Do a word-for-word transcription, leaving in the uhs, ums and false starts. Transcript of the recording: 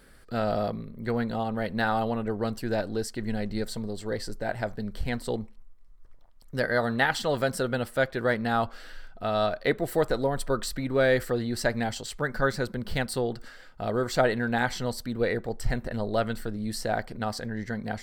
um, going on right now. I wanted to run through that list, give you an idea of some of those races that have been canceled. There are national events that have been affected right now. Uh, April fourth at Lawrenceburg Speedway for the U S A C National Sprint Cars has been canceled. Uh, Riverside International Speedway, April tenth and eleventh for the U S A C N O S Energy Drink National